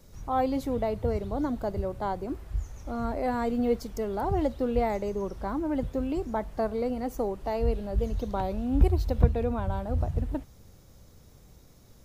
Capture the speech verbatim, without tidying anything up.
Oil ചൂടായിട്ട് വരുമ്പോൾ നമുക്കതിലോട്ട് ആദ്യം അരിഞ്ഞു വെച്ചിട്ടുള്ള വെളുത്തുള്ളി ആഡ് ചെയ്ത് കൊടുക്കാം. വെളുത്തുള്ളി ബട്ടറിൽ ഇങ്ങനെ സോട്ടായി വരുന്നത് എനിക്ക് ഭയങ്കര ഇഷ്ടപ്പെട്ടൊരു മണമാണ്. ഒരു